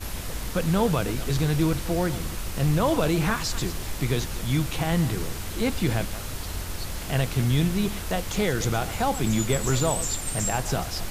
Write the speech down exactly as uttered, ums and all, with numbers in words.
But nobody is going to do it for you. And nobody has to, because you can do it if you have and a community that cares about helping you get results. And that's us.